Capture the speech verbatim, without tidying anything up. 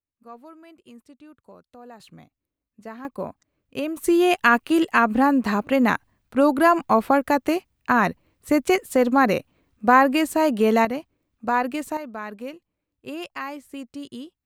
government institute ᱠᱚ ᱛᱚᱞᱟᱥ ᱢᱮ ᱡᱟᱦᱟᱠᱚ ᱮᱢᱥᱤᱮ ᱟᱹᱠᱤᱞ ᱟᱵᱷᱨᱟᱱ ᱫᱷᱟᱯ ᱨᱮᱱᱟᱜ ᱯᱨᱳᱜᱨᱟᱢ ᱚᱯᱷᱟᱨ ᱠᱟᱛᱮ ᱟᱨ ᱥᱮᱪᱮᱫ ᱥᱮᱨᱢᱟᱨᱮ ᱵᱟᱨᱜᱮᱥᱟᱭ ᱜᱮᱞᱟᱨᱮ ᱵᱟᱨᱜᱮᱥᱟᱭ ᱵᱟᱨᱜᱮᱞ ᱮ ᱟᱭ ᱥᱤ ᱴᱤ ᱤ